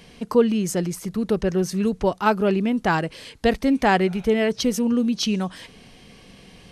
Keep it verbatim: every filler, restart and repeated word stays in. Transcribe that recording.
e con l'I S A, l'Istituto per lo Sviluppo Agroalimentare, per tentare di tenere acceso un lumicino